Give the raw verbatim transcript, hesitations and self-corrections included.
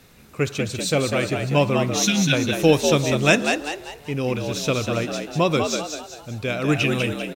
Christians have celebrated Mothering Sunday, the fourth Sunday in Lent, in order to celebrate mothers. And uh, originally